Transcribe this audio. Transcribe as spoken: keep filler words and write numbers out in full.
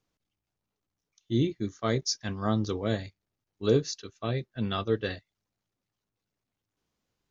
He who fights and runs away lives to fight another day.